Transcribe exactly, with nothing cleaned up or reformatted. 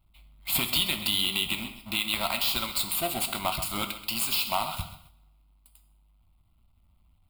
Verdienen diejenigen, denen ihre Einstellung zum Vorwurf gemacht wird, diese Schmach?